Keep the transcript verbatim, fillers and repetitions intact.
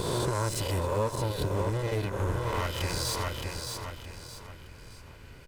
Welcome to the